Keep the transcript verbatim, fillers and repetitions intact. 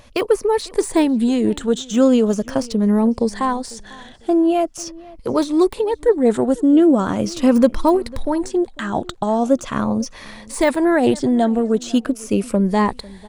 It was much the same view to which Julia was accustomed in her uncle's house, and yet it was looking at the river with new eyes to have the poet pointing out all the towns, seven or eight in number, which he could see from that